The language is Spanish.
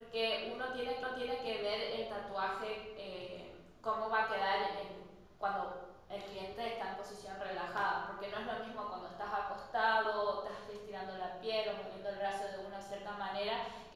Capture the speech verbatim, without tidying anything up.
porque uno tiene, uno tiene que ver el tatuaje, eh, cómo va a quedar en, cuando el cliente está en posición relajada, porque no es lo mismo cuando estás acostado, estás estirando la piel o moviendo el brazo de una cierta manera,